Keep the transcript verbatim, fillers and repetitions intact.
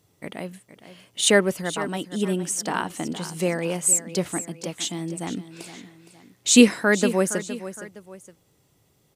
I've shared with her about my eating stuff and just various different addictions, and she heard the voice of